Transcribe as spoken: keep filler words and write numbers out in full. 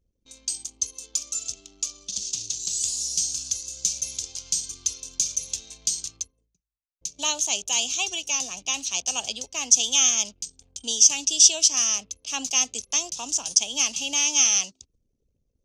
เราใส่ใจให้บริการหลังการขายตลอดอายุการใช้งานมีช่างที่เชี่ยวชาญทำการติดตั้งพร้อมสอนใช้งานให้หน้างาน